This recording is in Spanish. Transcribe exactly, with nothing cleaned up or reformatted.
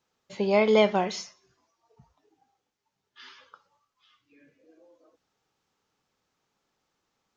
Fear-Levers.